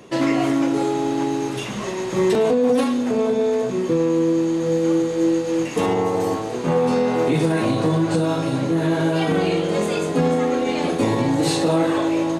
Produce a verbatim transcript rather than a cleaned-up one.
If I keep on talking now, I can start